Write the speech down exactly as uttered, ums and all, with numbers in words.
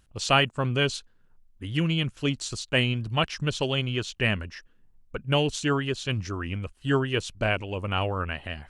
Aside from this, the Union fleet sustained much miscellaneous damage, but no serious injury in the furious battle of an hour and a half.